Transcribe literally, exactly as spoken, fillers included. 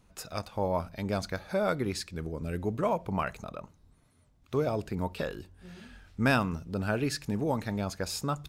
att ha en ganska hög risknivå när det går bra på marknaden. Då är allting okej. Okay. Mm. Men den här risknivån kan ganska snabbt